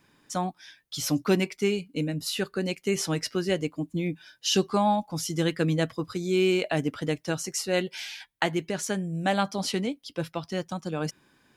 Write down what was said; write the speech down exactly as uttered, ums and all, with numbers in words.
qui sont connectés et même surconnectés sont exposés à des contenus choquants, considérés comme inappropriés, à des prédateurs sexuels, à des personnes mal intentionnées qui peuvent porter atteinte à leur estime.